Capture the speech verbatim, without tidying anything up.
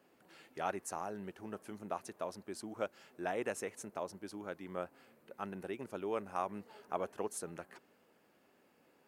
Ja, die Zahlen mit hundertfünfundachtzigtausend Besucher, leider sechzehntausend Besucher, die wir an den Regen verloren haben, aber trotzdem, da